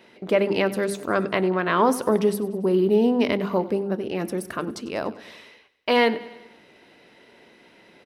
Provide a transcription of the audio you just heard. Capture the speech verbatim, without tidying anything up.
getting answers from anyone else or just waiting and hoping that the answers come to you. And